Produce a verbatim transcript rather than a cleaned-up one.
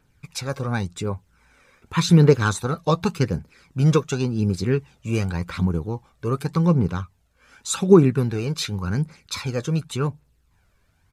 액체가 드러나 있죠. 팔십 년대 가수들은 어떻게든 민족적인 이미지를 유행가에 담으려고 노력했던 겁니다. 서구 일변도인 지금과는 차이가 좀 있죠.